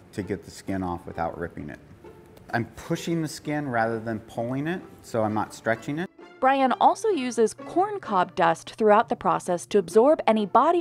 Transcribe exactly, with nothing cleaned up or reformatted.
to get the skin off without ripping it. I'm pushing the skin rather than pulling it, so I'm not stretching it. Brian also uses corn cob dust throughout the process to absorb any body